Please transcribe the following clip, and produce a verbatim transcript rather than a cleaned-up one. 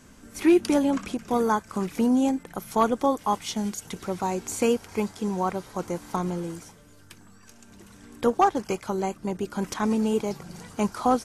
Three billion people lack convenient, affordable options to provide safe drinking water for their families. The water they collect may be contaminated and cause